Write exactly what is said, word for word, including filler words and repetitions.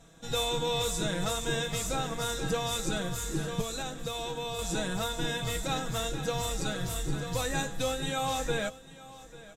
آوازه همه میفهمن تازه، بلند آوازه همه میفهمن تازه، باید دنیا به